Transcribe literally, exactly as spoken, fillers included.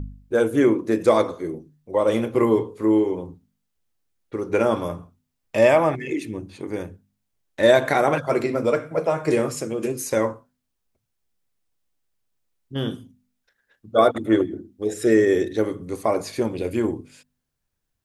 Já viu The Dogville? Agora indo pro, pro, pro drama. É ela mesma, deixa eu ver. É, caramba, cara, que adora como tá uma criança, meu Deus do céu. Hum, Dogville. Você já ouviu falar desse filme? Já viu?